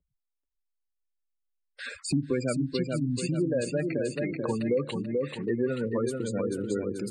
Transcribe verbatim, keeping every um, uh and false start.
Sí, pues a mí, pues a mí, la verdad que con Loki es de los mejores personajes del juego.